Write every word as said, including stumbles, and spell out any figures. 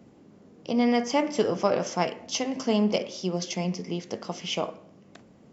in an attempt to avoid a fight Chen claimed that he was trying to leave the coffee shop